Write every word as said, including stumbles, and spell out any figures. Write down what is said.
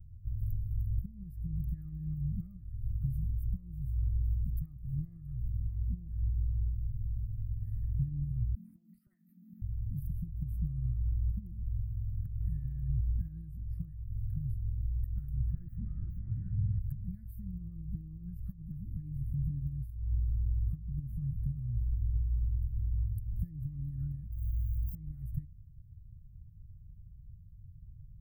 coolness can get down in on the motor because it exposes the top of the motor a lot more. And uh, the whole trick is to keep this motor cool, and that is a trick because I've replaced motors on here. The next thing we're going to do, and there's a couple different ways you can do this, a couple different um, things on the internet. Some guys take